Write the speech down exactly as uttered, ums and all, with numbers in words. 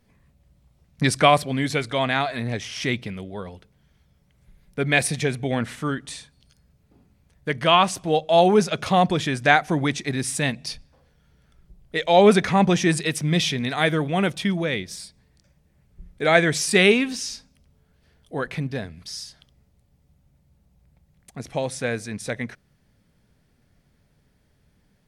This gospel news has gone out and it has shaken the world. The message has borne fruit. The gospel always accomplishes that for which it is sent. It always accomplishes its mission in either one of two ways. It either saves or it condemns. As Paul says in Second